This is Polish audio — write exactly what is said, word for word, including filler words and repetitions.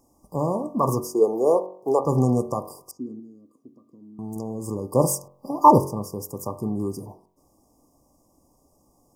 E, bardzo przyjemnie. Na pewno nie tak przyjemnie jak chłopakom z Lakers, ale wciąż jest to całkiem miły dzień.